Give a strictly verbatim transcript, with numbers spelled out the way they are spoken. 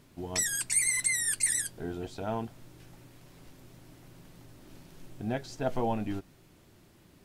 One. There's our sound. The next step I want to do